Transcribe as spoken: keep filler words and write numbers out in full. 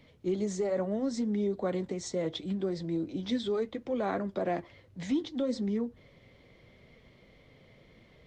Eles eram onze mil e quarenta e sete em dois mil e dezoito e pularam para vinte e dois mil